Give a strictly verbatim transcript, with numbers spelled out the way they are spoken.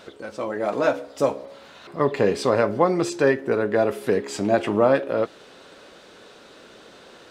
That's all we got left. So, okay, so I have one mistake that I've got to fix, and that's right up